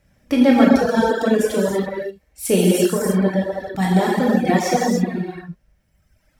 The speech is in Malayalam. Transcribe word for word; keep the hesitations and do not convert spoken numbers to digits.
ഇതിൻ്റെ മധ്യഭാഗത്തുള്ള സ്റ്റോറിൽ സെയിൽസ് കുറഞ്ഞത് വല്ലാത്ത നിരാശ തന്നെയാണ്.